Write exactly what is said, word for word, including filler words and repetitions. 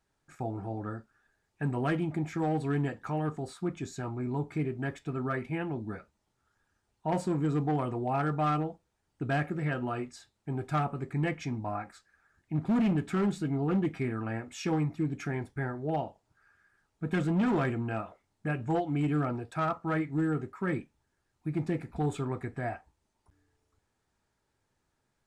phone holder, and the lighting controls are in that colorful switch assembly located next to the right handle grip. Also visible are the water bottle, the back of the headlights, and the top of the connection box, including the turn signal indicator lamps showing through the transparent wall. But there's a new item now, that voltmeter on the top right rear of the crate. We can take a closer look at that.